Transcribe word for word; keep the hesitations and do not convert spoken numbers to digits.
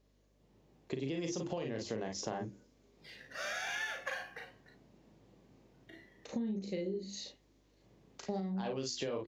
Could you give me some pointers for next time? Pointers? Um, I was joking.